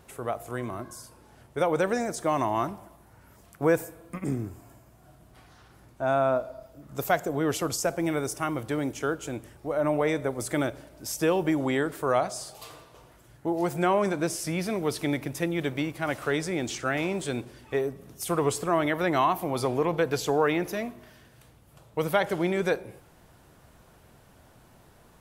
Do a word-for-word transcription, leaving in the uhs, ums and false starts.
for about three months. We thought with everything that's gone on, with uh, the fact that we were sort of stepping into this time of doing church in, in a way that was going to still be weird for us, with knowing that this season was going to continue to be kind of crazy and strange, and it sort of was throwing everything off and was a little bit disorienting, with the fact that we knew that